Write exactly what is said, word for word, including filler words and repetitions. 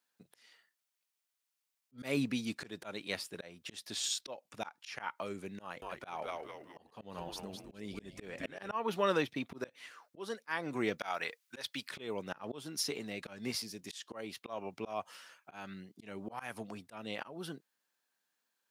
maybe you could have done it yesterday just to stop that chat overnight about, oh, come on, Arsenal, when are you going to do it? And, and I was one of those people that wasn't angry about it. Let's be clear on that. I wasn't sitting there going, this is a disgrace, blah, blah, blah. Um, you know, why haven't we done it? I wasn't